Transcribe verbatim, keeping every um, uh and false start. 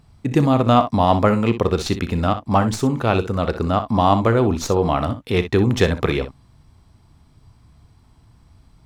വൈവിധ്യമാർന്ന മാമ്പഴങ്ങൾ പ്രദർശിപ്പിക്കുന്ന മൺസൂൺ കാലത്ത് നടക്കുന്ന മാമ്പഴ ഉത്സവമാണ് ഏറ്റവും ജനപ്രിയം.